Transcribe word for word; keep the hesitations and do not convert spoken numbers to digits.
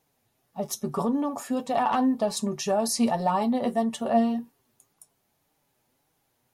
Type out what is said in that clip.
Als Begründung führte er an, dass New Jersey alleine evtl.